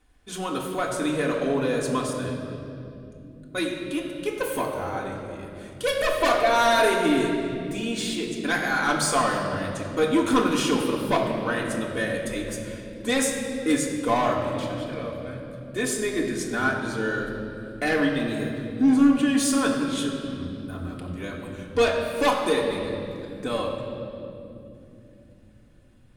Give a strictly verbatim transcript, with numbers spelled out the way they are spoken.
He just wanted to flex that he had an old ass Mustang. Like, get get the fuck out of here. Get the fuck out of here. These shits, and I, I, I'm sorry I'm ranting, but you come to the show for the fucking rants and the bad takes. This is garbage. Shut up, man. This nigga does not deserve everything he had. He's M J's son. He should. No, I'm not gonna do that one. But fuck that nigga. Dog.